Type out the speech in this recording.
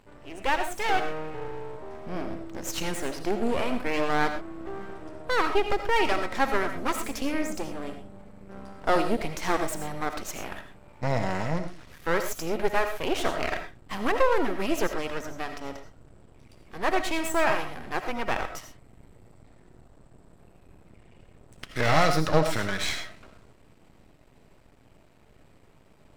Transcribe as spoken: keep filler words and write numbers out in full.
He's got a stick. Hmm, those chancellors do be angry a lot. Oh, he'd look great on the cover of Musketeers Daily. Oh, you can tell this man loved his hair. Mm-hmm. First dude without facial hair. I wonder when the razor blade was invented. Another chancellor I know nothing about. Ja, sind auch Finnisch.